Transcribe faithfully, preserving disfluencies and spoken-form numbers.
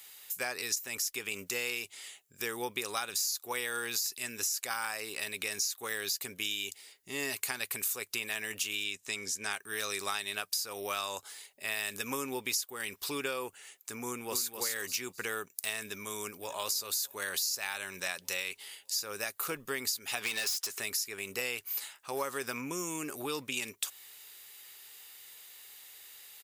That is Thanksgiving Day. There will be a lot of squares in the sky, and again, squares can be eh, kind of conflicting energy, things not really lining up so well. And the moon will be squaring Pluto, the moon will moon square will... Jupiter, and the moon will also square Saturn that day. So that could bring some heaviness to Thanksgiving Day. However, the moon will be in